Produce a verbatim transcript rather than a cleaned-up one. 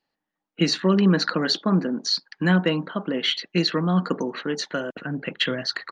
His voluminous correspondence, now being published, is remarkable for its verve and picturesque